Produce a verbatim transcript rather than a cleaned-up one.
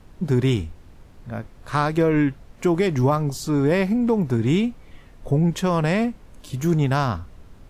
행동들이, 그러니까 가결 쪽의 뉘앙스의 행동들이 공천의 기준이나